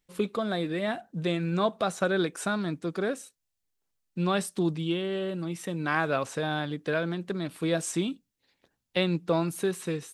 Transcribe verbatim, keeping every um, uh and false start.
fui con la idea de no pasar el examen, ¿tú crees? No estudié, no hice nada, o sea, literalmente me fui así. Entonces, este...